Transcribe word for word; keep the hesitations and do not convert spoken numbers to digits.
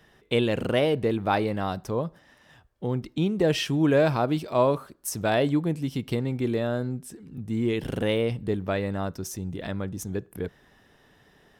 El Re del Vallenato. Und in der Schule habe ich auch zwei Jugendliche kennengelernt, die Re del Vallenato sind, die einmal diesen Wettbewerb.